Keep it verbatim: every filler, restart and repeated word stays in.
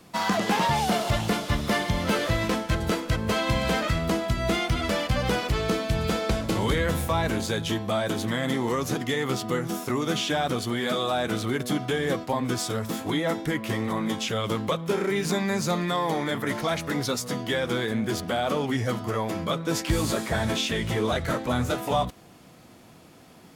We're fighters, edgy biters, many worlds that gave us birth. Through the shadows we are lighters, we're today upon this earth. We are picking on each other, but the reason is unknown. Every clash brings us together, in this battle we have grown. But the skills are kinda shaky, like our plans that flop.